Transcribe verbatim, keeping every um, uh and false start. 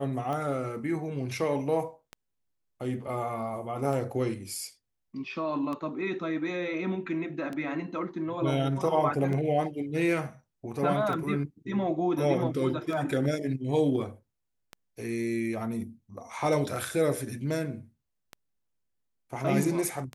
معاه بيهم وإن شاء الله هيبقى بعدها كويس. ان شاء الله. طب ايه طيب ايه ايه ممكن نبدأ بيه؟ يعني انت قلت ان هو لو يعني بالراحة طبعا طالما وبعدين. هو عنده النية، وطبعا انت تمام، دي بتقول دي ان موجودة، دي اه انت موجودة قلت لي فعلا. كمان ان هو إيه يعني حالة متأخرة في الإدمان، فاحنا عايزين ايوه. نسحب